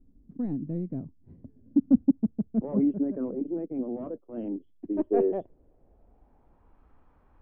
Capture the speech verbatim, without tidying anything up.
Brent, there you go. Well, he's making he's making a lot of claims these days.